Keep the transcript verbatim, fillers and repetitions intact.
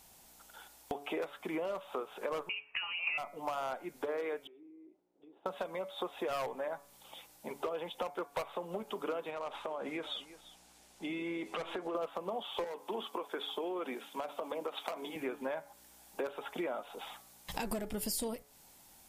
Porque as crianças, elas têm uma ideia de, de distanciamento social, né? Então a gente tem uma preocupação muito grande em relação a isso. E para a segurança não só dos professores, mas também das famílias, né, dessas crianças. Agora, professor,